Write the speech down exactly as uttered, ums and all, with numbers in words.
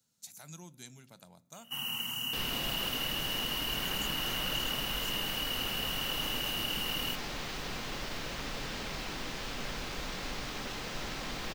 재단으로 뇌물 받아왔다.